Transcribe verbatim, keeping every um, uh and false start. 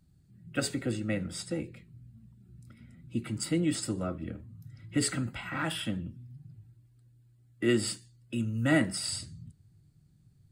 just because you made a mistake. He continues to love you. His compassion is immense.